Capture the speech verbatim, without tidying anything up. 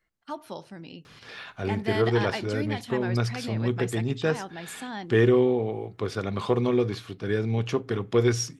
helpful for me. Al And then interior de la uh, Ciudad de during that México, time, I was unas que son pregnant muy with my second pequeñitas, child, my son. pero pues a lo mejor no lo disfrutarías mucho, pero puedes